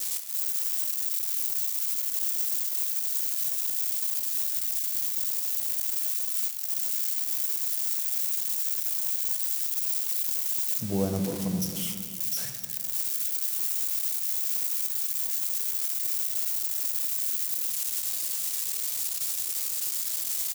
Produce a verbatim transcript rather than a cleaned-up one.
Bueno por conocer.